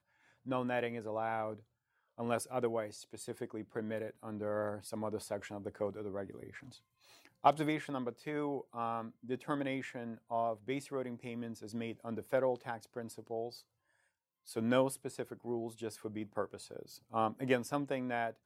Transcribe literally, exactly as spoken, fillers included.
No netting is allowed unless otherwise specifically permitted under some other section of the code or the regulations. Observation number two, um, determination of base eroding payments is made under federal tax principles. So no specific rules, just for BEAT purposes. Um, again, something that